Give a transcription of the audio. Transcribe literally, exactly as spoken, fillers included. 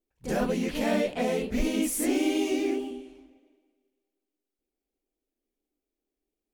W K A B C